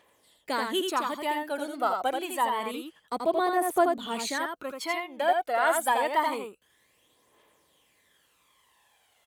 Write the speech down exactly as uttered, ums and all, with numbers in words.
काही चाहत्यांकडून वापरली जाणारी अपमानास्पद भाषा प्रचंड त्रासदायक आहे.